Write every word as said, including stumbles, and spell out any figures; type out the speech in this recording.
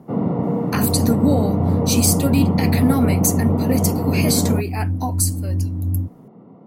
After the war, she studied economics and political history at Oxford.